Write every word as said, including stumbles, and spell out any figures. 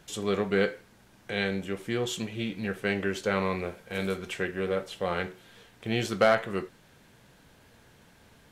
just a little bit, and you'll feel some heat in your fingers down on the end of the trigger. That's fine. You can use the back of a